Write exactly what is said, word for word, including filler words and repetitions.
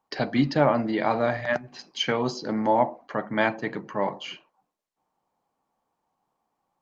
Tabita, on the other hand, chose a more pragmatic approach.